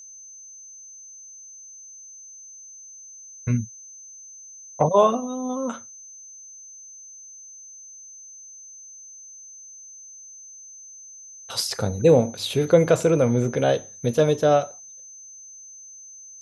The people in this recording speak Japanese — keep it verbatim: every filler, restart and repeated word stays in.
うん。ああ、確かに。でも、習慣化するのむずくない？めちゃめちゃ。